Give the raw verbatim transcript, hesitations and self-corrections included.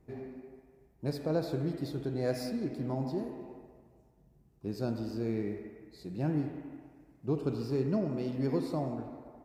N'est-ce pas là celui qui se tenait assis et qui mendiait? Les uns disaient, c'est bien lui. D'autres disaient, non, mais il lui ressemble.